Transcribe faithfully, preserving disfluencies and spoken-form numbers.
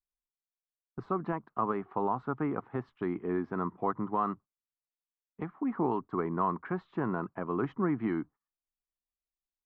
The subject of a philosophy of history is an important one. If we hold to a non-Christian and evolutionary view,